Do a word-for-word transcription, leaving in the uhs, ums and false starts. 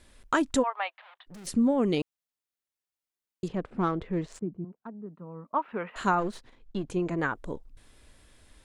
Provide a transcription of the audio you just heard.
I tore my coat this morning. He had found her sitting at the door of her house eating an apple.